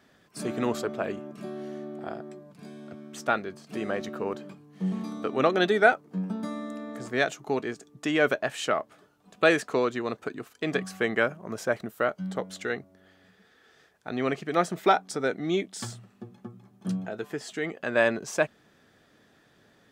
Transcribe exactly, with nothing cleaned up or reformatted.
So you can also play uh, a standard D major chord. But we're not going to do that, because the actual chord is D over F sharp. To play this chord, you want to put your index finger on the second fret, top string, and you want to keep it nice and flat so that it mutes uh, the fifth string, and then second.